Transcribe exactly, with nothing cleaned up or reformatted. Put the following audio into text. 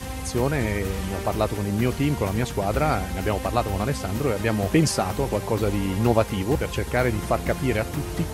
Ne ho parlato con il mio team, con la mia squadra, ne abbiamo parlato con Alessandro e abbiamo pensato a qualcosa di innovativo per cercare di far capire a tutti